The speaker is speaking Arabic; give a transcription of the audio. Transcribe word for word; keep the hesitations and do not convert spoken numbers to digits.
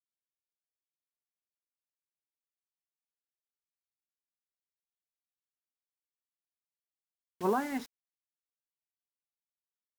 والله يا ش